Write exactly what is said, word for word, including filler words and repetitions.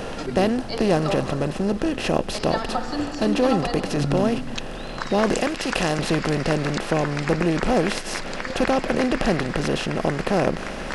Then the young gentleman from the boot shop stopped and joined Pixie's boy, while the empty can superintendent from the Blue Posts took up an independent position on the curb.